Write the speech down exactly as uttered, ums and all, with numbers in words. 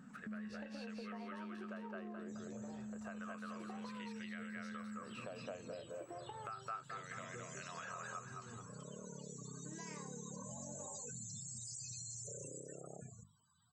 We're always, always day, day, day, attend the lots, keep, keep going, going, stuff, stuff. Show, show that, that, that, that's going on, and I, I have, have.